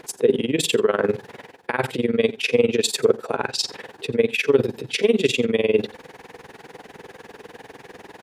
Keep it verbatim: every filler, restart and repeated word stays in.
that you used to run after you make changes to a class to make sure that the changes you made